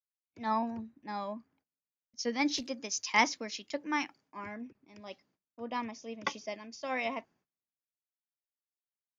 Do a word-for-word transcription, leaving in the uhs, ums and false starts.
No, no. So then she did this test where she took my arm and like pulled down my sleeve and she said, "I'm sorry, I have